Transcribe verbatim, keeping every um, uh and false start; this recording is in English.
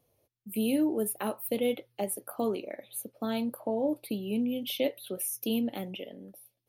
"View" was outfitted as a collier, supplying coal to Union ships with steam engines.